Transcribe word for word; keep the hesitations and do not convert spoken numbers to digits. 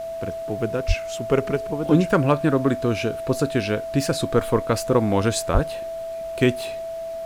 predpovedač, super predpovedač? Oni tam hlavne robili to, že v podstate, že ty sa super forecasterom môžeš stať, keď